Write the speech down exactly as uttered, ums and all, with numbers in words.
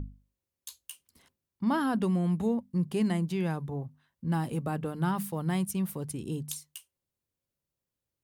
Mahadum mbụ nke Naịjirịa bụ na Ibadan n'afọ nineteen forty-eight.